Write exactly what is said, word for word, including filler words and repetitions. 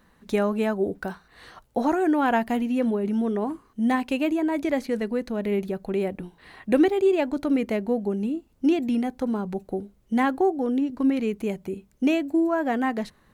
kĩao gĩa gũka. Ũhoro ũyũ nĩ warakaririe Mweri mũno na akĩgeria na njĩra ciothe gwĩtwarĩrĩria kũrĩ andũ. Ndũmĩrĩri ĩrĩa ngũtũmĩte Ngũngũni, niĩ ndinatũma mbũkũ, na Ngũngũni ngũmĩrĩte atĩ nĩ nguaga na